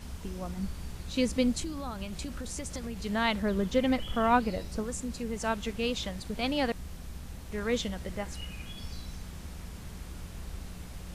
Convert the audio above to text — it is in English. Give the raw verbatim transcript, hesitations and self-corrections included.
The woman. She has been too long and too persistently denied her legitimate prerogative to listen to his objurgations with any other derision of the despot.